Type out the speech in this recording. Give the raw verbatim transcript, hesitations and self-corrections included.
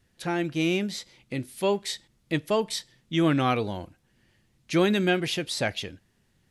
time games. And folks, and folks, you are not alone. Join the membership section.